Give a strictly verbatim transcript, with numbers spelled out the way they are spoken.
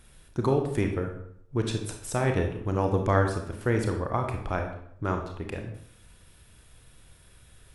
The gold fever, which had subsided when all the bars of the Fraser were occupied, mounted again.